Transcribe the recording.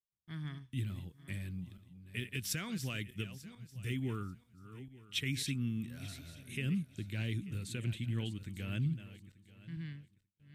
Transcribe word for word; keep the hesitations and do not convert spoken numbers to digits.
Mm-hmm. You know, and it, it sounds like the they were chasing uh, him, the guy, the seventeen-year-old with the gun. Mm-hmm.